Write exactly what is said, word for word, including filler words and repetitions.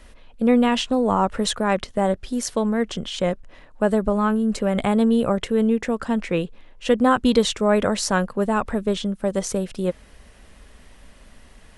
International law prescribed that a peaceful merchant ship, whether belonging to an enemy or to a neutral country, should not be destroyed or sunk without provision for the safety of